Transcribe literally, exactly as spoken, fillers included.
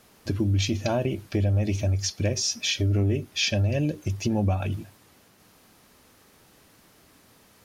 pubblicitari per American Express, Chevrolet, Chanel e T-Mobile.